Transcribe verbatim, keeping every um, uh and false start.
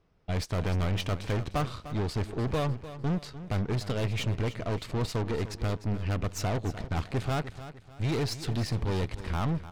Meister der neuen Stadt Feldbach, Josef Ober, und beim österreichischen Blackout-Vorsorgeexperten Herbert Sauruck nachgefragt, wie es zu diesem Projekt kam